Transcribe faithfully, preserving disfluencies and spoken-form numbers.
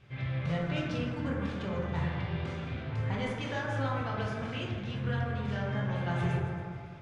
dan P C Gubernur Jawa Tengah. Hanya sekitar selama lima belas menit, Gibran meninggalkan lokasi